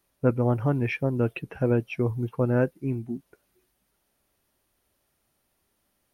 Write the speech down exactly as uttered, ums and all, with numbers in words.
و به آنها نشان داد که توجه میکند این بود.